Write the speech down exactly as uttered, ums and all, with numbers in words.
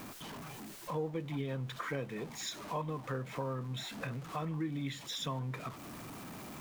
Over the end credits, Ono performs an unreleased song